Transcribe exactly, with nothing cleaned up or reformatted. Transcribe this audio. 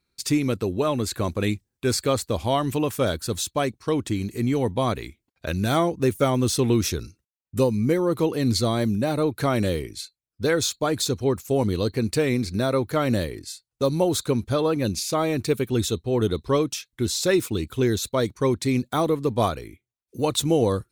His team at the Wellness Company discussed the harmful effects of spike protein in your body, and now they found the solution. The miracle enzyme nattokinase. Their spike support formula contains nattokinase, the most compelling and scientifically supported approach to safely clear spike protein out of the body. What's more,